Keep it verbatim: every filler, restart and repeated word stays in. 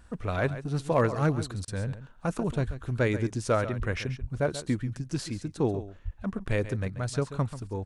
replied that as far as I was concerned, I thought I could convey the desired impression without stooping to deceit at all, and prepared to make myself comfortable.